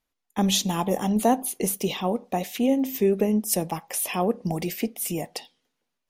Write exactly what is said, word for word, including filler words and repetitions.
Am Schnabelansatz ist die Haut bei vielen Vögeln zur Wachshaut modifiziert.